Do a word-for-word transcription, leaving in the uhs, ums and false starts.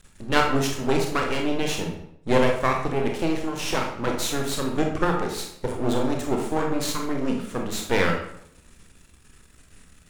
I did not wish to waste my ammunition, yet I thought that an occasional shot might serve some good purpose, if it was only to afford me some relief from despair.